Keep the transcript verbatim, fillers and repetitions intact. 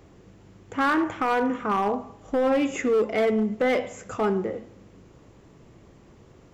Tan Tarn How, Hoey Choo and Babes Conde.